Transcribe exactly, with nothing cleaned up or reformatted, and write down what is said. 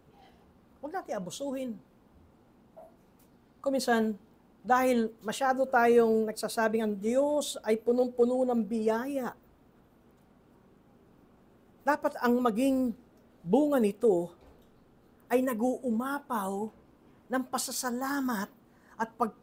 Huwag natin abusuhin. Kuminsan, dahil masyado tayong nagsasabing ang Diyos ay punong-puno ng biyaya. Dapat ang maging bunga nito ay nag-uumapaw ng pasasalamat at pag